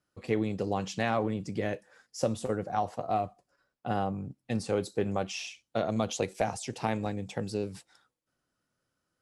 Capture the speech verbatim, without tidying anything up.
okay, we need to launch now. We need to get some sort of alpha up. Um, and so it's been much, a much like faster timeline in terms of